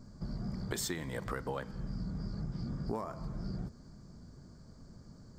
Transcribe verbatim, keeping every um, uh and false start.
Be seeing you, pretty boy. What?